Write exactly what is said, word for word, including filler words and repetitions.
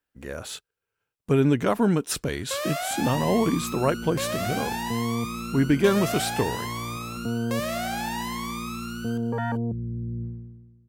I guess. But in the government space, it's not always the right place to go. We begin with a story.